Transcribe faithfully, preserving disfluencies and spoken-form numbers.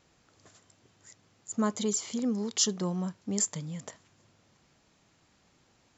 смотреть фильм лучше дома места нет